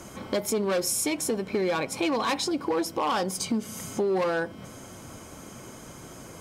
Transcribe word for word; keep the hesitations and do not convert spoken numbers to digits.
that's in row six of the periodic table actually corresponds to four